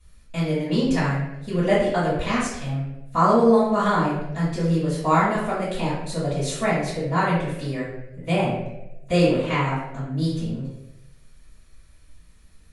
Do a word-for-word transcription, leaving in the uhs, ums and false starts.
And in the meantime, he would let the other past him, follow along behind until he was far enough from the camp so that his friends could not interfere. Then they would have a meeting.